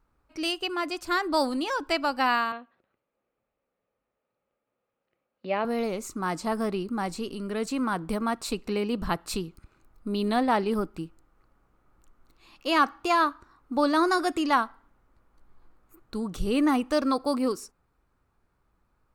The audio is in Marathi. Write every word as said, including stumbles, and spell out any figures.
घातली की माझी छान बोवणी होते बघा. यावेळेस माझ्या घरी माझी इंग्रजी माध्यमात शिकलेली भाची मीनल आली होती. ए आत्या, बोलाव ना ग तिला. तू घे नाहीतर नको घेऊस.